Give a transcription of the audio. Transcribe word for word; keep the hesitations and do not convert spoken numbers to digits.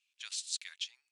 Just sketching?